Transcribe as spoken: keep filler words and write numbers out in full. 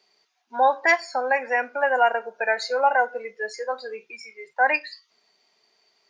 Moltes són l'exemple de la recuperació o la reutilització dels edificis històrics.